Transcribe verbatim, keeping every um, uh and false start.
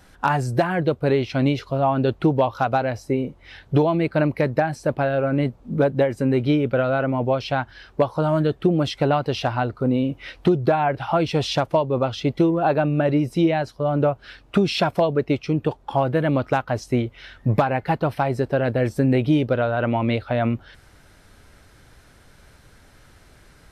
از درد و پریشانیش خداوند تو با خبر هستی. دعا میکنم که دست پدرانه در زندگی برادر ما باشه و خداوند تو مشکلاتش حل کنی، تو دردهایش شفا ببخشی، تو اگر مریضی از خداوند تو شفا بدی، چون تو قادر مطلق هستی. برکت و فیضت را در زندگی برادر ما میخوایم.